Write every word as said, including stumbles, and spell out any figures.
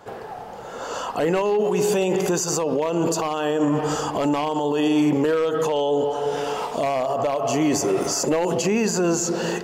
I know we think this is a one-time anomaly, miracle uh, about Jesus. No, Jesus